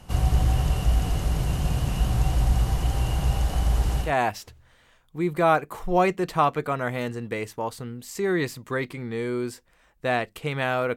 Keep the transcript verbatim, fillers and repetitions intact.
Cast. We've got quite the topic on our hands in baseball. Some serious breaking news that came out